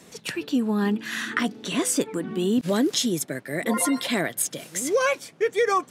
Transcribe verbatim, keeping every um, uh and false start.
The tricky one, I guess it would be one cheeseburger and some carrot sticks. What? If you don't